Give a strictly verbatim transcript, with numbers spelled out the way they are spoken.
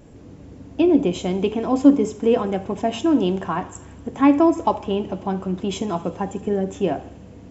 In addition, they can also display on their professional name cards the titles obtained upon completion of a particular tier.